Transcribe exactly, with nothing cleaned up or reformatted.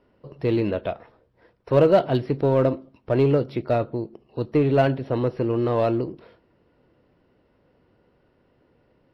తేలిందట. త్వరగా అలసిపోవడం, పనిలో చికాకు, ఒత్తిడి లాంటి సమస్యలు ఉన్న వాళ్ళు